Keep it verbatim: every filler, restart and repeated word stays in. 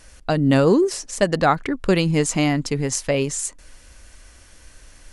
"A nose?" said the doctor, putting his hand to his face.